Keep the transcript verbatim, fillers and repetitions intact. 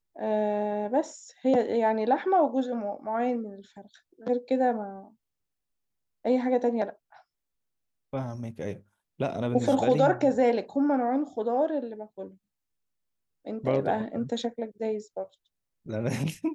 آآ بس هي يعني لحمة وجزء م معيّن من الفرخ، غير كده ما أي حاجة تانية لأ. فاهمِك أيوه. لأ أنا وفي بالنسبة لي الخضار كذلك، هُم نوعين خضار اللي باكلهم. أنت إيه برضه بقى؟ أنت شكلك دايس برضه. لا لا